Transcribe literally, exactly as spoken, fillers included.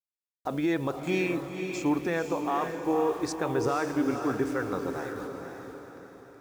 اب یہ مکی صورتیں ہیں تو آپ کو اس کا مزاج بھی بالکل ڈیفرنٹ نظر آئے گا.